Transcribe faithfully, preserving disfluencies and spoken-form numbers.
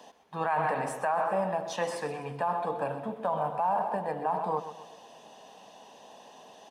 Durante l'estate l'accesso è limitato per tutta una parte del lato